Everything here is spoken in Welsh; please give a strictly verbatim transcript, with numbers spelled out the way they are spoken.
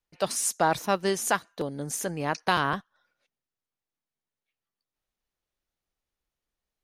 dosbarth o ddydd Sadwrn yn syniad da.